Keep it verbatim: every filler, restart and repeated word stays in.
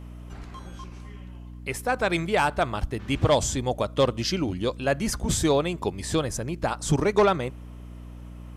È stata rinviata a martedì prossimo, quattordici luglio, la discussione in Commissione Sanità sul regolamento